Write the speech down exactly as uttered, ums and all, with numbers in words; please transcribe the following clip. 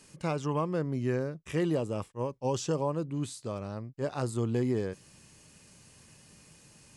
تجربه‌ام بهم میگه خیلی از افراد عاشقانه دوست دارن که عضله